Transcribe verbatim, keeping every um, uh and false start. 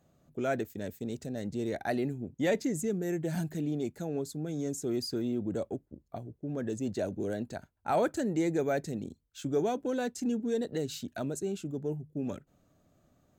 kula da fina-finai ta Najeriya Ali Nuhu ya ce zai mayar da hankali ne kan wasu manyan sauye-sauye guda uku a hukumar da zai jagoranta. A watan da ya gabata ne, shugaba Bola Tinubu ya naɗa shi a matsayin shugaban hukumar.